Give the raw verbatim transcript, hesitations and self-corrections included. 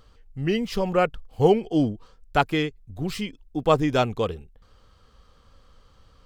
Ming সম্রাট Hongwu তাকে Gushi উপাধি দান করেন।